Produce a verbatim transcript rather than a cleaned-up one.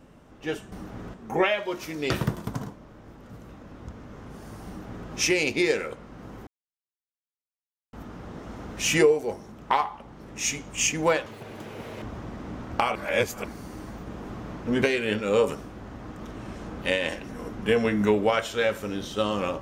Just grab what you need. She ain't here though. She over. Uh, she she went out of Eston. We made it in the oven, and then we can go watch Sanford and Son.